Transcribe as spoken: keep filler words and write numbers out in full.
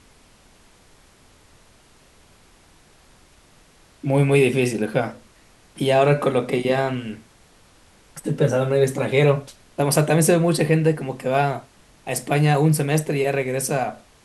Muy, muy difícil, ajá. Y ahora con lo que ya mm, estoy pensando en ir extranjero, o sea, también se ve mucha gente como que va a España un semestre y ya regresa